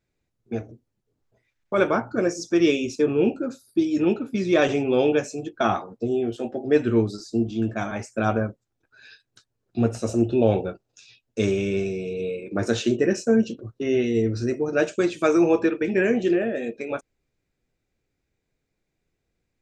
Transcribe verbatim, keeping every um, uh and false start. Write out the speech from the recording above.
Olha, bacana essa experiência. Eu nunca fiz, nunca fiz viagem longa assim de carro. Eu tenho, eu sou um pouco medroso assim de encarar a estrada uma distância muito longa. É, mas achei interessante, porque você tem a oportunidade depois de fazer um roteiro bem grande, né? Tem uma